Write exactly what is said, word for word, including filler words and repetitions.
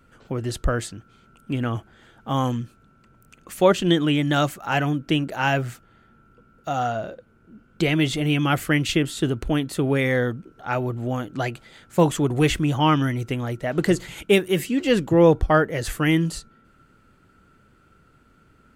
or this person, you know. Um, fortunately enough, I don't think I've uh, damaged any of my friendships to the point to where I would want, like, folks would wish me harm or anything like that. Because if, if you just grow apart as friends,